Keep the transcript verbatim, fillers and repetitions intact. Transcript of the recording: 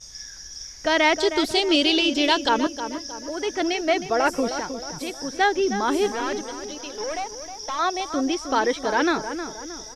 घरै च तुसें मेरे लेई जेह्ड़ा कम्म ओह्दे कन्नै में बड़ा खुश आं। जे कुसै गी माहिर राजमिस्त्री दी लोड़ ऐ तां में तुं'दी सफारश करा ना।